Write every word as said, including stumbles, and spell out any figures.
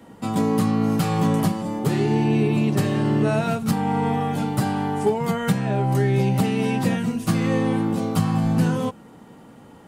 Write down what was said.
Wait and love more for every hate and fear. No.